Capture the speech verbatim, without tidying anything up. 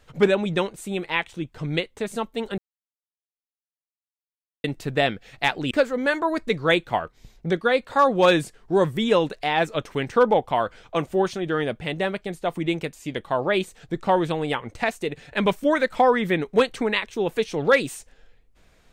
but then we don't see him actually commit to something to them, at least. Because remember with the gray car, the gray car was revealed as a twin-turbo car. Unfortunately, during the pandemic and stuff, we didn't get to see the car race. The car was only out and tested, and before the car even went to an actual official race,